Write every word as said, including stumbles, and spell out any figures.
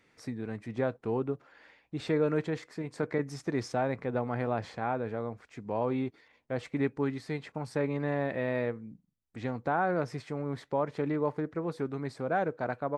assim, durante o dia todo. E chega à noite, acho que a gente só quer desestressar, né? Quer dar uma relaxada, joga um futebol e eu acho que depois disso a gente consegue, né? é, jantar, assistir um esporte ali, igual eu falei pra você. Eu durmo esse horário, cara, acaba